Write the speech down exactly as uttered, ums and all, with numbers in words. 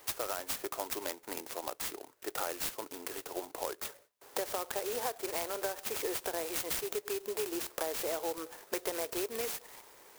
Verein für Konsumenteninformation, geteilt von Ingrid Rumpold. Der V K I hat in einundachtzig österreichischen Skigebieten die Liftpreise erhoben, mit dem Ergebnis,